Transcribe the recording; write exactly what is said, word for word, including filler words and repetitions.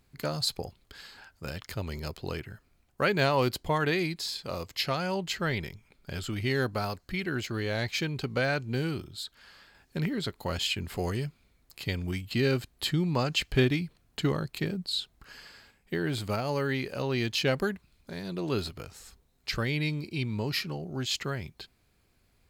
gospel. That coming up later. Right now, it's part eight of Child Training, as we hear about Peter's reaction to bad news. And here's a question for you. Can we give too much pity to our kids? Here's Valerie Elliott Shepard and Elizabeth, training emotional restraint.